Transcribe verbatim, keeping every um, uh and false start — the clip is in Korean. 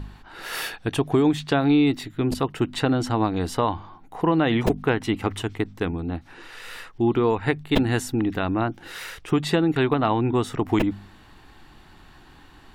저 고용시장이 지금 썩 좋지 않은 상황에서 코로나십구까지 겹쳤기 때문에 우려했긴 했습니다만 좋지 않은 결과 나온 것으로 보이고